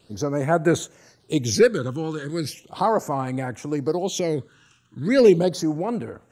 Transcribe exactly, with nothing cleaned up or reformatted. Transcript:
So they had this exhibit of all the, it was horrifying actually, but also really makes you wonder.